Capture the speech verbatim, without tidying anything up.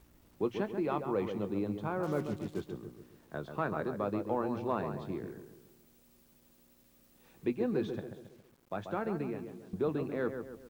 We'll check the operation of the entire emergency system, as highlighted by the orange lines here. Begin this test by starting the engine, building air